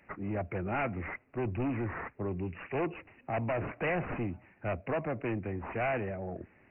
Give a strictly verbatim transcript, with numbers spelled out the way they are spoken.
e apenados, produz esses produtos todos, abastece a própria penitenciária,